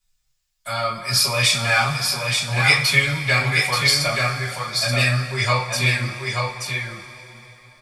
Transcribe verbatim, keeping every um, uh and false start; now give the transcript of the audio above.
Um, installation now. Installation. We'll now. get two done we'll before the summer, done before the summer, and then we hope and to we hope to